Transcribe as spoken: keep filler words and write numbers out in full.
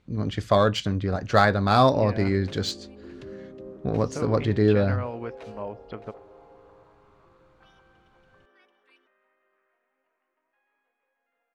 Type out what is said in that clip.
once you forage them, do you like dry them out, or yeah. do you just what's so the what do you do there? In general, with most of the